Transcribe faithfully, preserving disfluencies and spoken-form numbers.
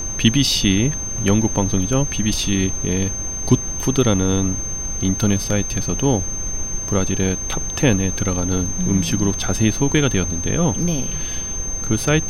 비비씨, 영국 방송이죠. 비비씨의 굿푸드라는 인터넷 사이트에서도 브라질의 탑 텐에 들어가는 음. 음식으로 자세히 소개가 되었는데요. 네. 그 사이트